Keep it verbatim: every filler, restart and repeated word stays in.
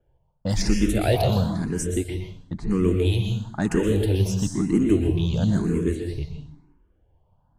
Er studierte Altorientalistik, Ethnologie, Altorientalistik und Indologie an der Universität.